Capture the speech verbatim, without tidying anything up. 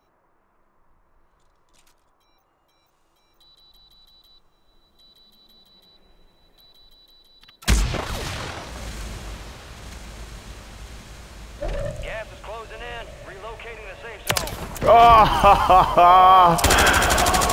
Gas is closing in. Relocating the safe zone. Oh,